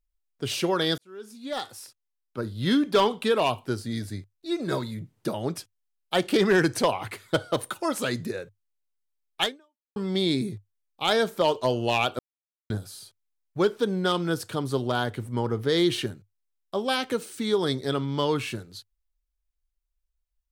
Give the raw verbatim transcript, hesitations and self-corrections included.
The short answer is yes. But you don't get off this easy. You know you don't. I came here to talk. Of course I did. I know for me, I have felt a lot of numbness. With the numbness comes a lack of motivation, a lack of feeling and emotions.